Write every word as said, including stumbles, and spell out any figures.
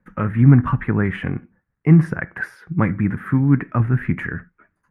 of human population, insects might be the food of the future.